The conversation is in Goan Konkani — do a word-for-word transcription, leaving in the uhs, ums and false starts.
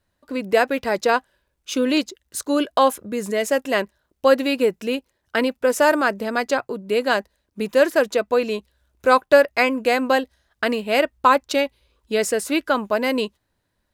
विद्यापिठाच्या शुलीच स्कूल ऑफ बिझनेसांतल्यान पदवी घेतली आनी प्रसार माध्यमाच्या उद्देगांत भितर सरचे पयलीं प्रॉक्टर अँड गॅम्बल आनी हेर पांचशें येसस्वी कंपन्यांनी